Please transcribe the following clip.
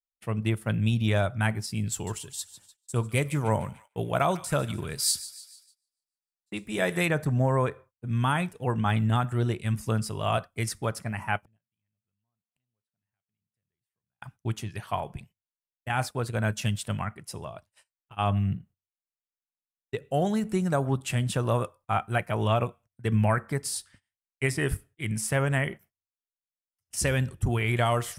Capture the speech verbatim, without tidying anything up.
from different media magazine sources. So get your own. But what I'll tell you is C P I data tomorrow might or might not really influence a lot. It's what's going to happen, which is the halving. That's what's going to change the markets a lot. Um, the only thing that will change a lot, uh, like a lot of the markets, is if in seven, eight, seven to eight hours